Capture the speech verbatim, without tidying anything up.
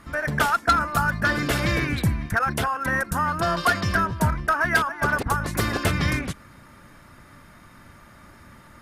मेरे काका लागाइली खेला चले भालो बैठा